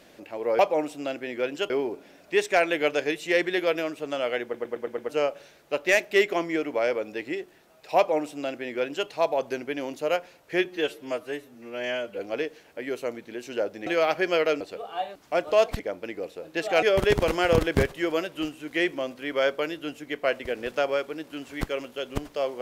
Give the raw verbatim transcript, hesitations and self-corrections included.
ठाउँ रह्यो थप अनुसन्धान पनि गरिन्छ हो त्यस कारणले गर्दाखेरि सिआइबीले गर्ने अनुसन्धान अगाडि बढ्छ र त्यहाँ केही कमीहरू भयो भनेदेखि थप अनुसन्धान पनि गरिन्छ थप अध्ययन पनि हुन्छ र फेरि त्यसमा चाहिँ नयाँ ढङ्गले यो समितिले सुझाव दिने यो आफैमा एउटा छ अनि तथ्य काम पनि गर्छ त्यसकारणले प्रमाणहरूले भेटियो भने जुनसुकै मन्त्री भए पनि जुनसुकै पार्टीका नेता भए पनि जुनसुकै कर्मचारी जुन तहको